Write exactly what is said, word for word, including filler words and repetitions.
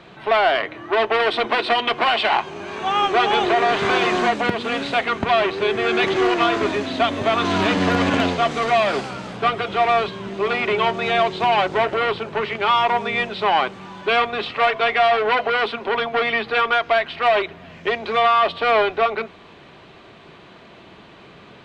Flag. Rob Wilson puts on the pressure. Duncan Teller speeds. Rob Wilson in second place. They're near next door neighbours in Sutton Valence and head towards just up the road. Duncan Teller's leading on the outside. Rob Wilson pushing hard on the inside. Down this straight they go. Rob Wilson pulling wheelies down that back straight into the last turn. Duncan